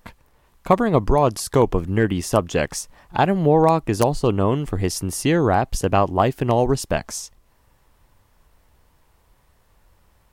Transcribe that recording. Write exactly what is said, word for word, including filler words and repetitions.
Covering a broad scope of nerdy subjects, Adam Warrock is also known for his sincere raps about life in all respects.